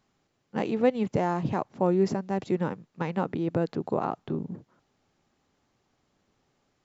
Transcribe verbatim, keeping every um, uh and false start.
like even if there are help for you sometimes you not might not be able to go out to